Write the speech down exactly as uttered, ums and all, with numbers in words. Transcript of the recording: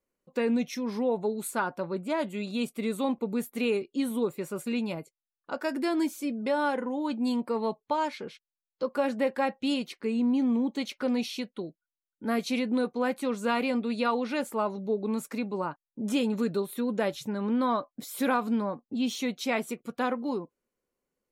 на чужого усатого дядю есть резон побыстрее из офиса слинять. А когда на себя родненького пашешь, то каждая копеечка и минуточка на счету. На очередной платеж за аренду я уже, слава богу, наскребла. День выдался удачным, но все равно еще часик поторгую.